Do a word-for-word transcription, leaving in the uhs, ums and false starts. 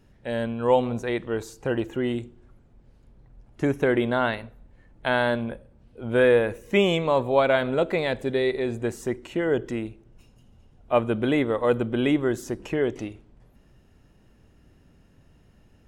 in Romans eight, verse thirty-three to thirty-nine. And the theme of what I'm looking at today is the security of the believer, or the believer's security.